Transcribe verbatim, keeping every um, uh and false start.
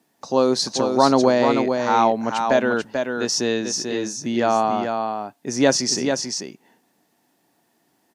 close. It's close, a runaway. It's a runaway. How much how better, much better this is, this is, is the, uh, the uh, is the S E C. Is the S E C.